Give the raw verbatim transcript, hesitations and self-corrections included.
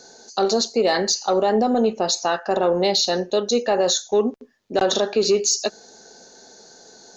Els aspirants hauran de manifestar que reuneixen tots i cadascun dels requisits exposats.